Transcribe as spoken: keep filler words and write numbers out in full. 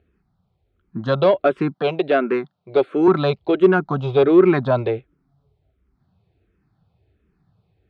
ਜਦੋਂ ਅਸੀਂ ਪਿੰਡ ਜਾਂਦੇ ਗਫੂਰ ਲਈ ਕੁਝ ਨਾ ਕੁਝ ਜ਼ਰੂਰ ਲਿਜਾਂਦੇ।